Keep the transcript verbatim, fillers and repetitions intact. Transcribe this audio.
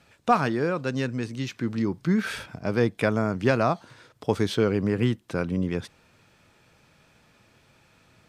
Par ailleurs, Daniel Mesguich publie au P U F avec Alain Viala, professeur émérite à l'université